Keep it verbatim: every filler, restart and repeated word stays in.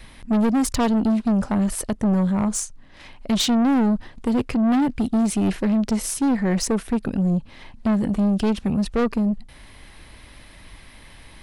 McGinnis taught an evening class at the Mill House, and she knew that it could not be easy for him to see her so frequently now that the engagement was broken.